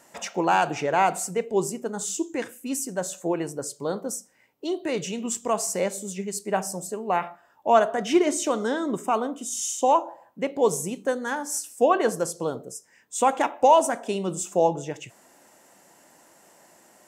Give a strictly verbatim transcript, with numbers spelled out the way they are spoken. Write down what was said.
articulado gerado se deposita na superfície das folhas das plantas, impedindo os processos de respiração celular. Ora, está direcionando, falando que só deposita nas folhas das plantas. Só que após a queima dos fogos de artifício,